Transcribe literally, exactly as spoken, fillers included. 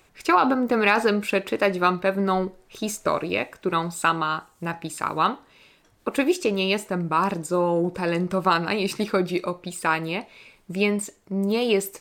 Chciałabym tym razem przeczytać Wam pewną historię, którą sama napisałam. Oczywiście nie jestem bardzo utalentowana, jeśli chodzi o pisanie, więc nie jest